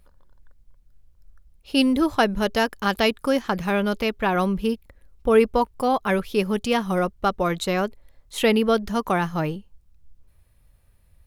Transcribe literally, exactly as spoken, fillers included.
সিন্ধু সভ্যতাক আটাইতকৈ সাধাৰণতে প্ৰাৰম্ভিক, পৰিপক্ক আৰু শেহতীয়া হৰপ্পা পৰ্যায়ত শ্ৰেণীবদ্ধ কৰা হয়।